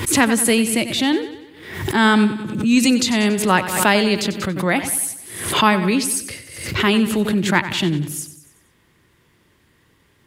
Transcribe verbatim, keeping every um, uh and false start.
to have a C-section, um, using terms like failure to progress, high risk, painful contractions.